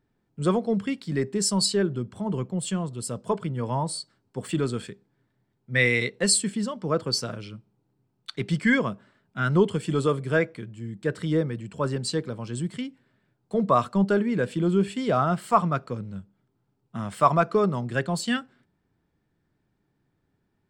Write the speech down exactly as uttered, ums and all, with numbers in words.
Nous avons compris qu'il est essentiel de prendre conscience de sa propre ignorance pour philosopher. Mais est-ce suffisant pour être sage? Épicure, un autre philosophe grec du quatrième et du troisième siècle avant Jésus-Christ, compare quant à lui la philosophie à un pharmakon. Un pharmakon en grec ancien